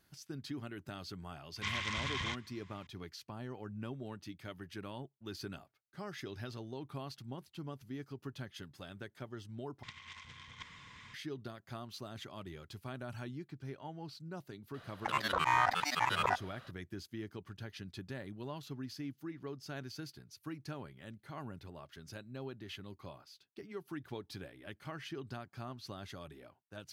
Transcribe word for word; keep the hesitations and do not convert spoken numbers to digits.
less than two hundred thousand miles and have an auto warranty about to expire or no warranty coverage at all? Listen up. CarShield has a low-cost month-to-month vehicle protection plan that covers more parts. CarShield.com slash audio to find out how you could pay almost nothing for covered auto. Drivers who activate this vehicle protection today will also receive free roadside assistance, free towing, and car rental options at no additional cost. Get your free quote today at CarShield.com slash audio. That's